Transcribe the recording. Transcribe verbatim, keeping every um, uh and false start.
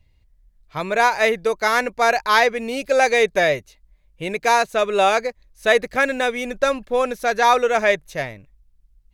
हमरा एहि दोकान पर आबि नीक लगैत अछि। हिनका सब लग सदिखन नवीनतम फोन सजाओल रहैत छनि।